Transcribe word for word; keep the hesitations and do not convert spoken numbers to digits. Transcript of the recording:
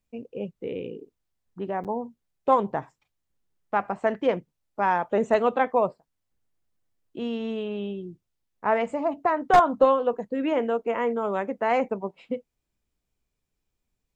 este, digamos, tontas, para pasar el tiempo, para pensar en otra cosa. Y a veces es tan tonto lo que estoy viendo que, ay, no, voy a quitar esto porque